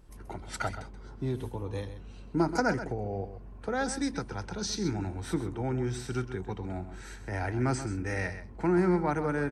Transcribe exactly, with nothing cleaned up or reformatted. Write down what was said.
このスカイというところで、まあかなりこうトライアスリートだったら新しいものをすぐ導入するということも、えー、ありますんで、この辺は我々